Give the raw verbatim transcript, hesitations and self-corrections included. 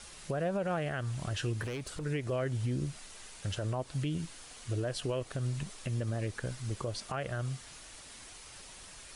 Wherever I am, I shall gratefully regard you, and shall not be the less welcomed in America because I am